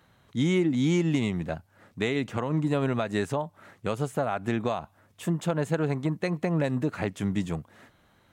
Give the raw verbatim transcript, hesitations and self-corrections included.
이일이일 님입니다. 내일 결혼기념일을 맞이해서 여섯 살 아들과 춘천에 새로 생긴 땡땡랜드 갈 준비 중.